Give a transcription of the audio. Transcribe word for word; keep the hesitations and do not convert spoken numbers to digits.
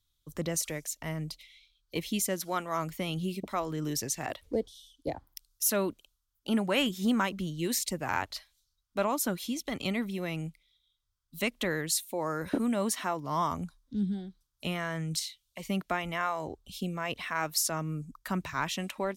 of the districts, and if he says one wrong thing, he could probably lose his head. Which, yeah. So, in a way, he might be used to that. But also, he's been interviewing victors for who knows how long. Mm-hmm. And I think by now, he might have some compassion towards